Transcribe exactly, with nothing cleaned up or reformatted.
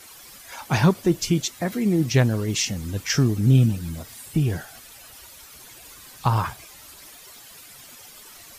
I hope they teach every new generation the true meaning of fear. I